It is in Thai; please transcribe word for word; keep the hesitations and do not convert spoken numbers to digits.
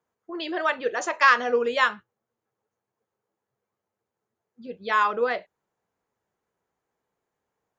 พรุ่งนี้เป็นวันหยุดราชการเธอรู้หรือยังหยุดยาวด้วย